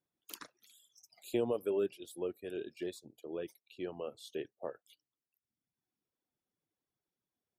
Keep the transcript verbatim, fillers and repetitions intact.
Keoma Village is located adjacent to Lake Keoma State Park.